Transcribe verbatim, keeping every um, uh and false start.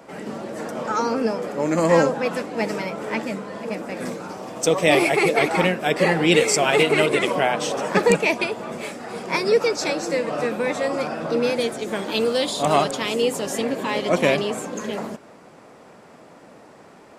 Oh no. Oh no. Oh, wait, a, wait a minute. I can I can fix it. It's okay. I, I, I couldn't I couldn't read it, so I didn't know that it crashed. Okay. And you can change the, the version immediately from English uh-huh. or Chinese or simplified okay. Chinese. You can.